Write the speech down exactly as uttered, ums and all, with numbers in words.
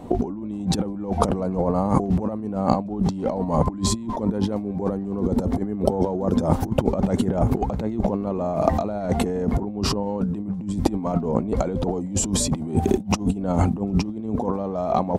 olu ni jarabilaw karila ɲɔgɔn na o bɔra min na an b'o di aw ma. Polisi contingent mun bɔra ɲɔnɔ ka taa permis mɔgɔw ka wari ta u tun attaquera. O attaque kɔnɔna la ala y'a kɛ promotion deux mille douze te maa dɔ ni ale tɔgɔ Yusuf Sidibe jogina donc joginin kɔrɔla la a ma